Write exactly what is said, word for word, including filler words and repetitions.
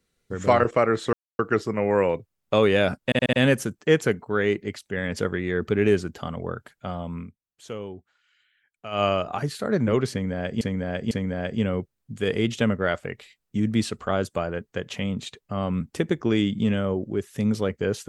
firefighter circus in the world. Oh yeah, and, and it's a it's a great experience every year, but it is a ton of work. Um, so uh, I started noticing that, using that, using that, you know, the age demographic, you'd be surprised by that that changed. Um, typically, you know, with things like this,